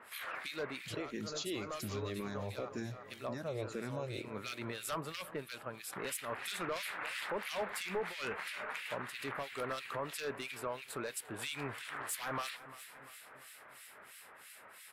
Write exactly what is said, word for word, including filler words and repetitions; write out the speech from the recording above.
Sì, non gli mai fate nie ragazze remani. Wladimir Samsonov, den Weltranglisten ersten aus Düsseldorf, und auch Timo Boll vom T T V Gönnern konnte Ding Song zuletzt besiegen. Zweimal.